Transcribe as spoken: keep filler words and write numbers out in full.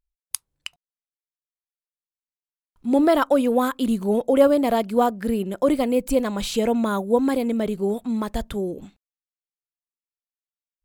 Mũmera ũyũ wa irigũ ũrĩa wĩna rangi wa green ũriganĩtie na maciaro maguo marĩa nĩ marigũ matatũ.